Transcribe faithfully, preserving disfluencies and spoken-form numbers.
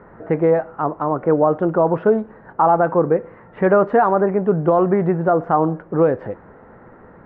থেকে আমাকে ওয়ালটনকে অবশ্যই আলাদা করবে সেটা হচ্ছে আমাদের কিন্তু ডলবি ডিজিটাল সাউন্ড রয়েছে।